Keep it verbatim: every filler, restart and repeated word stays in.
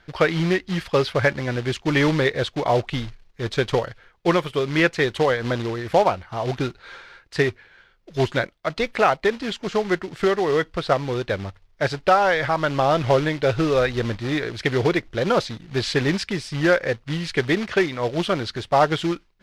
Ukraine i fredsforhandlingerne vil skulle leve med at skulle afgive øh, territorier. Underforstået mere territorier, end man jo i forvejen har afgivet til Rusland. Og det er klart, den diskussion vil du, fører du jo ikke på samme måde i Danmark. Altså der har man meget en holdning, der hedder, jamen det skal vi overhovedet ikke blande os i. Hvis Zelensky siger, at vi skal vinde krigen, og russerne skal sparkes ud,